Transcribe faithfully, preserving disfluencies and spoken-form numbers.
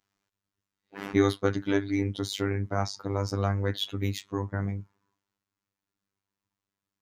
He was particularly interested in Pascal as a language to teach programming.